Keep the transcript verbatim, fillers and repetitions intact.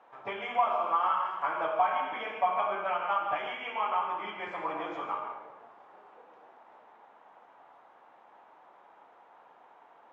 தெளிவா சொன்னா அந்த படிப்பு என் பக்கம் இருந்தால்தான் தைரியமா நாம டீல் பேச முடியும்னு சொன்னாங்க.